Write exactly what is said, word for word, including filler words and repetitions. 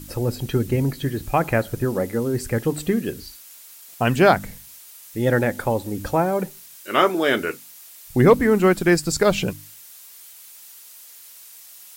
to listen to a Gaming Stooges podcast with your regularly scheduled Stooges. I'm Jack. The internet calls me Cloud. And I'm Landon. We hope you enjoyed today's discussion.